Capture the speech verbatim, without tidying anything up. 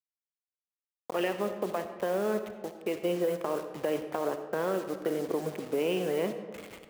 Olha, avançou bastante, porque desde a instauração, você lembrou muito bem, né?